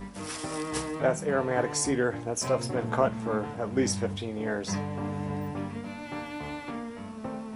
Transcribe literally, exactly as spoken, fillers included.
That's aromatic cedar. That stuff's been cut for at least fifteen years.